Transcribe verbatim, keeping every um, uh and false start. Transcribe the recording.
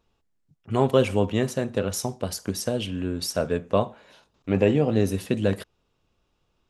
Non, en vrai, je vois bien, c'est intéressant parce que ça, je le savais pas. Mais d'ailleurs, les effets de la